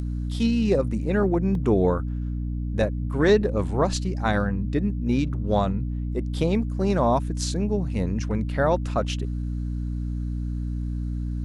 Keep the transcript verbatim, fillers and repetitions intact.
key of the inner wooden door. That grid of rusty iron didn't need one. It came clean off its single hinge when Carol touched it.